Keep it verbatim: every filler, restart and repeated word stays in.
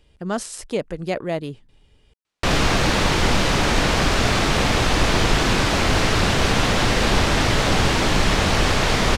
I must skip and get ready.